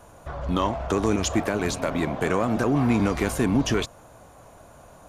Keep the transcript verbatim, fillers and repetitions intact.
No, todo el hospital está bien, pero anda un niño que hace mucho es...